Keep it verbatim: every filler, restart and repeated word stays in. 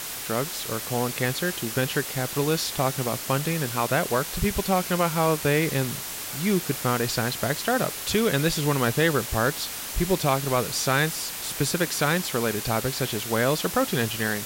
drugs or colon cancer, to venture capitalists talking about funding and how that worked, to people talking about how they and you could found a science-backed startup. Two, and this is one of my favorite parts, people talking about science, specific science-related topics such as whales or protein engineering.